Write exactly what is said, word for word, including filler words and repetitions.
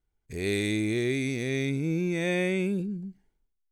Hey, hey, hey, hey.